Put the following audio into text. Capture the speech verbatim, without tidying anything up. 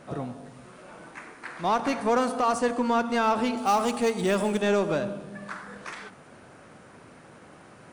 ապրում։ Մարդիկ, որոնց տասներկու մատնի աղիքը եղունգներով է։